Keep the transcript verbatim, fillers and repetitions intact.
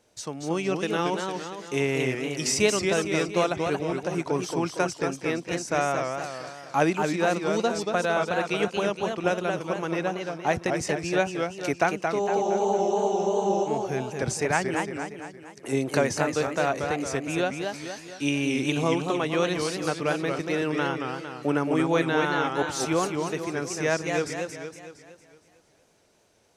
Son muy ordenados, eh, hicieron también todas las preguntas y consultas tendientes a, a dilucidar dudas para, para que ellos puedan postular de la mejor manera a esta iniciativa que tanto el tercer año encabezando esta, esta iniciativa y, y los adultos mayores naturalmente tienen una, una muy buena opción de financiar